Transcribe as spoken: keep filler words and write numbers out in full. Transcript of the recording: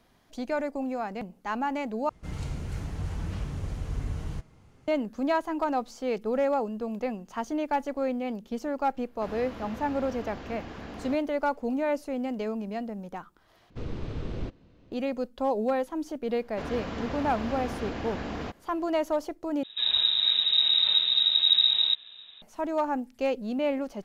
비결을 공유하는 나만의 노하우는 분야 상관없이 노래와 운동 등 자신이 가지고 있는 기술과 비법을 영상으로 제작해 주민들과 공유할 수 있는 내용이면 됩니다. 일 일부터 오월 삼십일일까지 누구나 응모할 수 있고 삼 분에서 십 분이 서류와 함께 이메일로 제출